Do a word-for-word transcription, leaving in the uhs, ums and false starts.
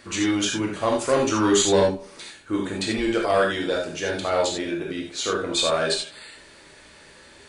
Jews who had come from Jerusalem, who continued to argue that the Gentiles needed to be circumcised.